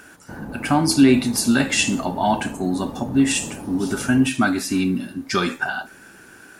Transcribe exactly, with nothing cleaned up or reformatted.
A translated selection of articles are published with the French magazine Joypad.